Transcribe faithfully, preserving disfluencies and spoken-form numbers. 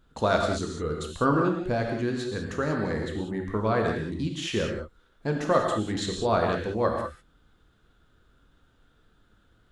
Classes of goods, permanent packages, and tramways will be provided in each ship, and trucks will be supplied at the wharf.